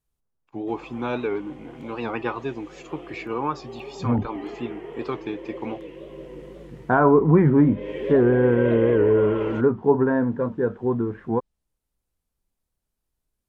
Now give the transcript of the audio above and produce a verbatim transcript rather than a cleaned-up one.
pour au final euh, ne rien regarder. Donc je trouve que je suis vraiment assez difficile en termes de film. Et toi, t'es, t'es comment? Ah oui, oui. Euh, le problème quand il y a trop de choix,